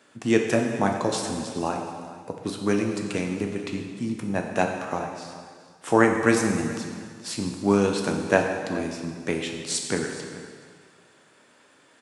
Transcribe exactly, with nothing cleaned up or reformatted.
The attempt might cost him his life, but was willing to gain liberty even at that price, for imprisonment seemed worse than death to his impatient spirit.